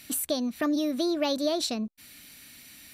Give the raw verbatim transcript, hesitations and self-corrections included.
Skin from U V radiation.